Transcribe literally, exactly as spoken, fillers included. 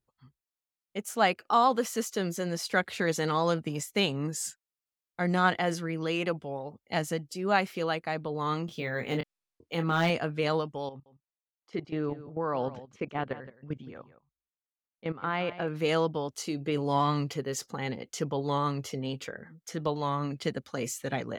It's like all the systems and the structures and all of these things are not as relatable as a, do I feel like I belong here? And am I available to do world together with you? Am I available to belong to this planet, to belong to nature, to belong to the place that I live?